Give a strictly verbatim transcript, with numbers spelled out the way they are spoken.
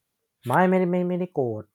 ไม่ ไม่ได้ ไม่ ไม่ได้โกรธ